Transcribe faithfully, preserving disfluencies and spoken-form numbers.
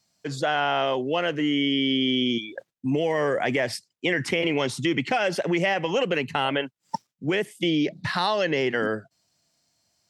was uh, one of the more, I guess, entertaining ones to do because we have a little bit in common with the pollinator